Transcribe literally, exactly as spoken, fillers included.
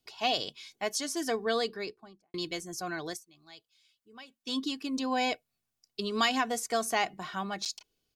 okay. That's just is a really great point to any business owner listening. Like, you might think you can do it and you might have the skill set, but how much